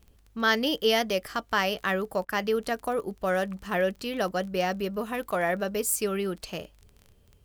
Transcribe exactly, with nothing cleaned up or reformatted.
মানে এয়া দেখা পায় আৰু ককাদেউতাকৰ ওপৰত ভাৰতীৰ লগত বেয়া ব্যৱহাৰ কৰাৰ বাবে চিঞৰি উঠে।